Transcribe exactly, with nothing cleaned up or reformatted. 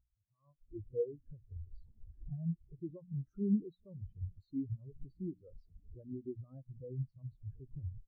The heart is very treacherous, and it is often truly astonishing to see how it deceives us when we desire to gain some special point.